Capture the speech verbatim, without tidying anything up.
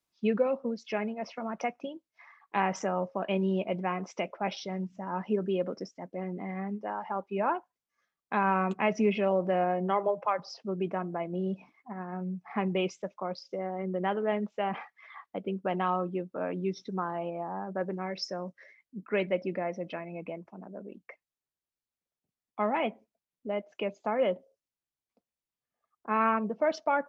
Hugo, who's joining us from our tech team. Uh, so for any advanced tech questions, uh, he'll be able to step in and uh, help you out. Um, as usual, the normal parts will be done by me. Um, I'm based, of course, uh, in the Netherlands. Uh, I think by now you've uh, used to my uh, webinar, so great that you guys are joining again for another week. All right, let's get started. Um, the first part